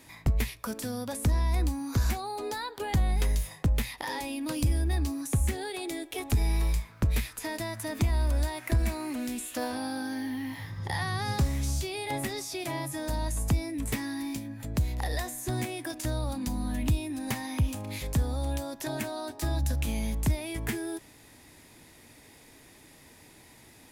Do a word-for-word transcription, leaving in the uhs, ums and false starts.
言葉さえも Hold my breath 愛も夢もすり抜けてただ旅合う Like a lonely star ああ知らず知らず Lost in time 争いごとは Morning light とろとろと溶けてゆく